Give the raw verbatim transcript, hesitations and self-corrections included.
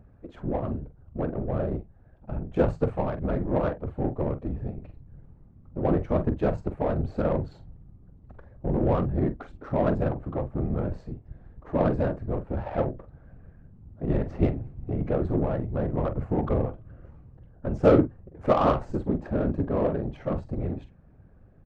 Which one went away um, justified, made right before God, do you think? The one who tried to justify themselves, or the one who cries out for God for mercy, cries out to God for help? And yeah, it's him. He goes away, made right before God. And so for us, as we turn to God in trusting him,